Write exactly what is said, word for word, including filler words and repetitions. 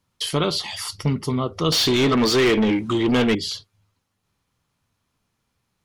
Isefra-s ḥefḍen-ten aṭas i yilemẓiyen deg ugmam-is.